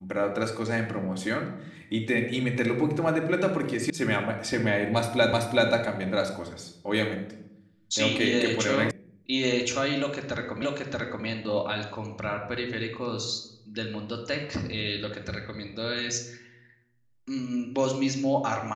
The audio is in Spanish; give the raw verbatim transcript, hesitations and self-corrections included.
comprar otras cosas en promoción y, te, y meterle un poquito más de plata porque si se me va, se me va a ir más plata, más plata cambiando las cosas, obviamente. Tengo Sí, y que, de que poner una... hecho, y de hecho ahí lo que te recomiendo, lo que te recomiendo al comprar periféricos del mundo tech, eh, lo que te recomiendo es mm, vos mismo armar